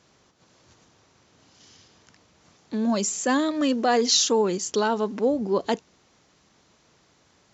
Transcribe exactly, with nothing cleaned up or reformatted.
мой самый большой слава богу от